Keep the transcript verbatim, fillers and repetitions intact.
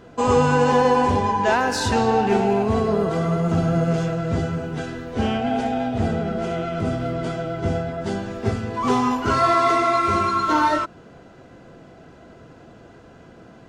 đã siêu lưu